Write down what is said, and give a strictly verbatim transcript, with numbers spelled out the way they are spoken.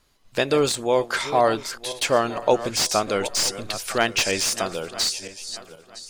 Vendors work hard to turn open standards into franchise standards.